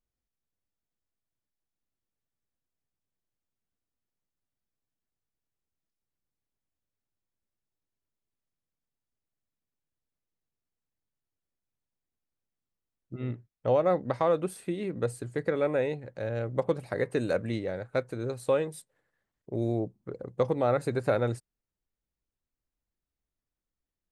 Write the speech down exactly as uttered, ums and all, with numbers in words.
مم. هو انا بحاول ادوس فيه، بس الفكره اللي انا ايه آه باخد الحاجات اللي قبليه، يعني خدت داتا ساينس وباخد مع نفسي داتا اناليسيس.